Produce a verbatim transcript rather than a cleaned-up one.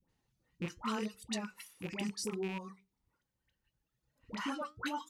with pile of turf against the wall, and have a clock